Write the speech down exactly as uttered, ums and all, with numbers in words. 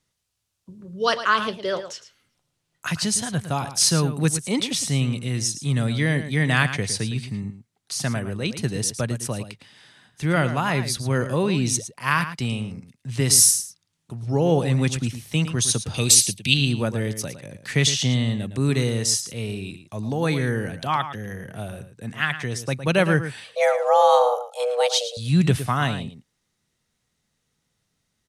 what I have built. I just had a thought. So what's interesting is, you know, you're you're an actress, so you can semi-relate to this, but it's like through our lives, we're always acting this role in which we think we're supposed to be, whether it's like a Christian, a Buddhist, a a lawyer, a doctor, uh, an actress, like whatever your role in which you define.